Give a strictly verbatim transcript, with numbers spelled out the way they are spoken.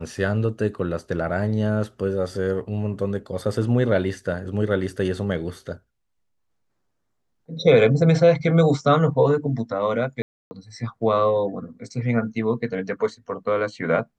balanceándote con las telarañas, puedes hacer un montón de cosas. Es muy realista, es muy realista y eso me gusta. Qué chévere, a mí también sabes que me gustaban los juegos de computadora, pero no sé si has jugado, bueno, este es bien antiguo, que también te puedes ir por toda la ciudad.